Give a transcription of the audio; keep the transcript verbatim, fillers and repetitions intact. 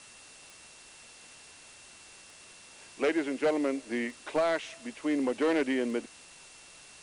Ladies and gentlemen, the clash between modernity and medieval